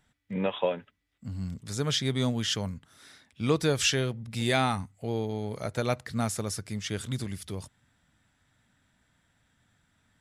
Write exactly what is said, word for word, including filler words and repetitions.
נכון. וזה מה שיהיה ביום ראשון. לא תאפשר פגיעה או הטלת קנס על עסקים שהחליטו לפתוח.